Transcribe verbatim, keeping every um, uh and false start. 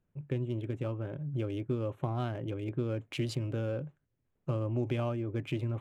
根据你这个脚本有一个方案，有一个执行的，呃，目标，有个执行的